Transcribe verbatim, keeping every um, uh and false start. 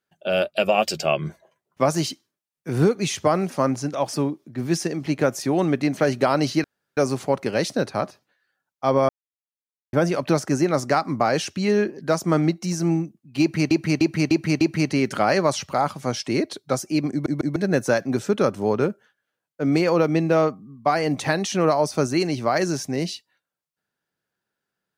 äh, erwartet haben. Was ich wirklich spannend fand, sind auch so gewisse Implikationen, mit denen vielleicht gar nicht jeder sofort gerechnet hat. Aber ich weiß nicht, ob du das gesehen hast. Es gab ein Beispiel, dass man mit diesem G P T drei, was Sprache versteht, das eben über, über Internetseiten gefüttert wurde, mehr oder minder by intention oder aus Versehen, ich weiß es nicht,